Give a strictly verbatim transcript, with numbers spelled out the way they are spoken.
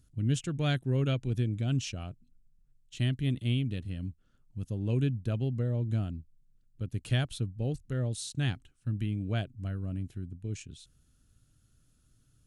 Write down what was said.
When Mister Black rode up within gunshot, Champion aimed at him with a loaded double-barrel gun, but the caps of both barrels snapped from being wet by running through the bushes.